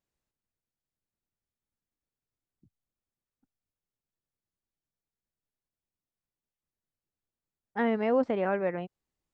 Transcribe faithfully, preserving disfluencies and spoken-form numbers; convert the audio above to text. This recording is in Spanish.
A mí me gustaría volver hoy.